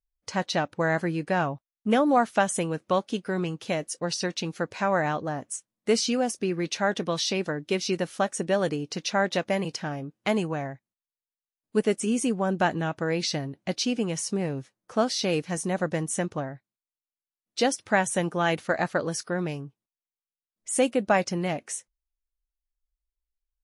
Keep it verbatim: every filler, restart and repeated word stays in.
touch up wherever you go. No more fussing with bulky grooming kits or searching for power outlets. This U S B rechargeable shaver gives you the flexibility to charge up anytime, anywhere. With its easy one-button operation, achieving a smooth, close shave has never been simpler. Just press and glide for effortless grooming. Say goodbye to nicks.